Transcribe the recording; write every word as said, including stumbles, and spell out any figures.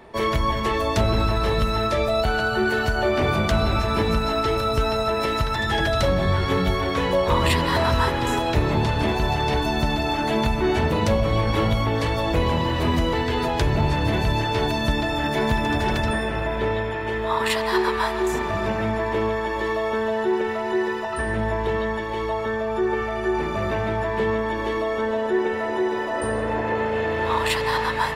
Małżonka Lamanc.